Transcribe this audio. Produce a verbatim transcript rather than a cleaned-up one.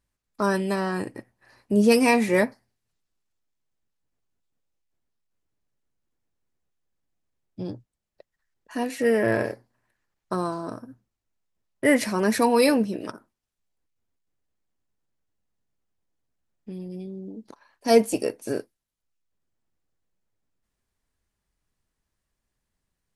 嗯，那你先开始。嗯，它是呃日常的生活用品嘛？嗯，它有几个字？